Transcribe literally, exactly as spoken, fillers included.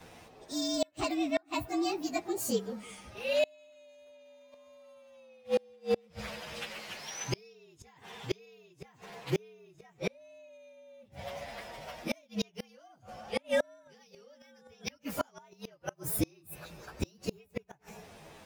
E eu quero viver o resto da minha vida contigo. Beija, beija, beija. E aí, Liminha, ganhou? Ganhou, ganhou, né? Não tem nem o que falar aí, ó, pra vocês. Tem que respeitar.